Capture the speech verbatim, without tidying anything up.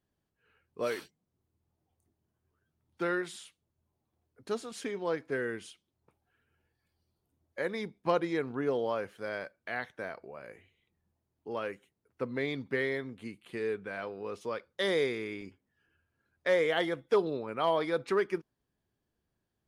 Like, there's, it doesn't seem like there's anybody in real life that act that way. Like, the main band geek kid that was like, hey, hey, how you doing? Oh, you're drinking